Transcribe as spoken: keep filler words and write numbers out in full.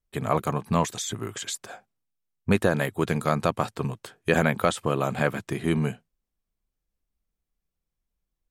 alkanut nousta syvyyksistä. Mitään ei kuitenkaan tapahtunut, ja hänen kasvoillaan häivähti hymy.